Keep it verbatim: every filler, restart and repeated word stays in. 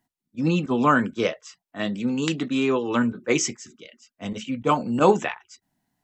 you need to learn Git, and you need to be able to learn the basics of Git. And if you don't know that,